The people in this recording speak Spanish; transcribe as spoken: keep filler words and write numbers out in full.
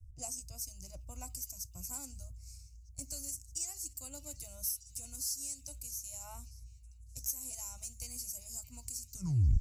la situación de la, por la que estás pasando. Entonces, ir al psicólogo yo no, yo no siento que sea exageradamente necesario. O sea, como que si tú no